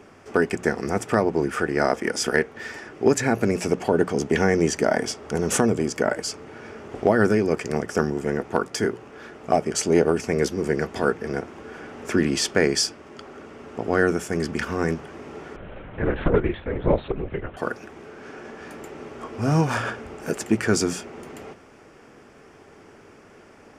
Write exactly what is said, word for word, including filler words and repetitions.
break it down. That's probably pretty obvious, right? What's happening to the particles behind these guys and in front of these guys? Why are they looking like they're moving apart too? Obviously, everything is moving apart in a three D space, but why are the things behind and in front of these things also moving apart? Well, that's because of